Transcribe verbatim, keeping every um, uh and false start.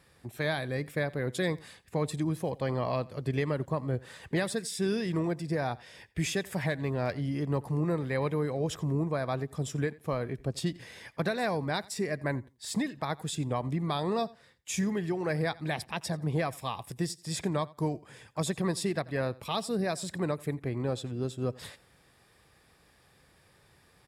en fair eller ikke fair prioritering i forhold til de udfordringer og, og dilemmaer, du kom med. Men jeg har jo selv siddet i nogle af de der budgetforhandlinger, i, når kommunerne laver det, var i Aarhus Kommune, hvor jeg var lidt konsulent for et parti. Og der lavede jeg jo mærke til, at man snilt bare kunne sige, at vi mangler tyve millioner her, men lad os bare tage dem herfra, for det, det skal nok gå. Og så kan man se, at der bliver presset her, så skal man nok finde pengene osv. osv.